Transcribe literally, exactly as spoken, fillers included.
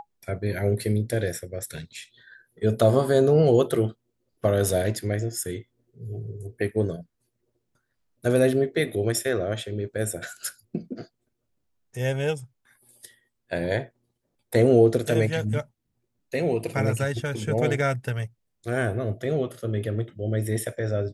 sabe? É um que me interessa bastante. Eu tava vendo um outro Parasite, mas não sei. Não não pegou, não. Na verdade, me pegou, mas sei lá, eu achei meio pesado. É mesmo? É. Tem um outro Eu também vi. que é, a- mu- eu- Tem um outro também que é Parasite, eu muito acho que eu tô bom. ligado também. Ah, não, tem um outro também que é muito bom, mas esse, apesar